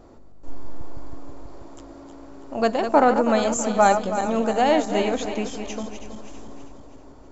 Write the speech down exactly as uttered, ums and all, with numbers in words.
угадай породу моей собаки, не угадаешь даешь тысячу.